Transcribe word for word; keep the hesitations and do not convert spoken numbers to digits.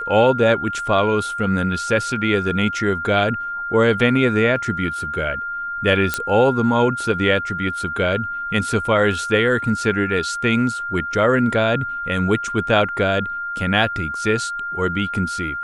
all that which follows from the necessity of the nature of God, or of any of the attributes of God, that is, all the modes of the attributes of God, insofar as they are considered as things which are in God, and which without God cannot exist or be conceived.